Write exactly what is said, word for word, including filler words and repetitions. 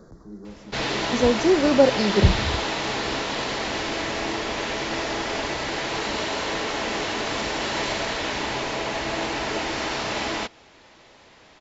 Зайди в выбор игр.